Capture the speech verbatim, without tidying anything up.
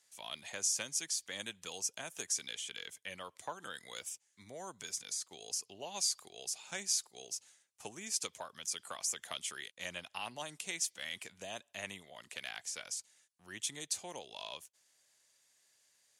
Fund has since expanded Bill's ethics initiative and are partnering with more business schools, law schools, high schools, police departments across the country, and an online case bank that anyone can access, reaching a total of